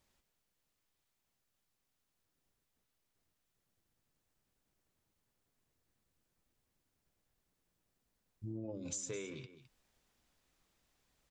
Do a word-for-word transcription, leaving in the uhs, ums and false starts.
Hum, sei.